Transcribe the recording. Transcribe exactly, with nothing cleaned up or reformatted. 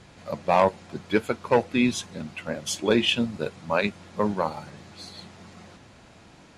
about the difficulties in translation that might arise.